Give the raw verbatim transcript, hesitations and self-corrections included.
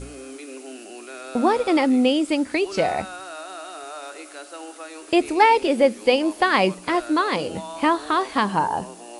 What an amazing creature! Its leg is the same size as mine. Ha ha ha ha.